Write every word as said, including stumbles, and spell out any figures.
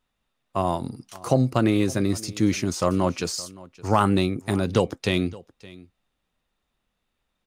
um, companies and institutions are not just running and adopting